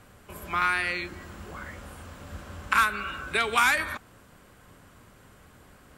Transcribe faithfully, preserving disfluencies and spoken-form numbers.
my wife. And the wife